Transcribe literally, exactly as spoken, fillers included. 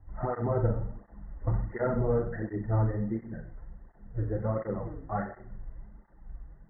Her mother, of German and Italian descent, is the daughter of Arti.